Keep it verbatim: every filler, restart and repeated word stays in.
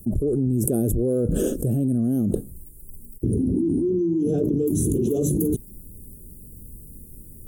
important these guys were to hanging around. We knew we had to make some adjustments.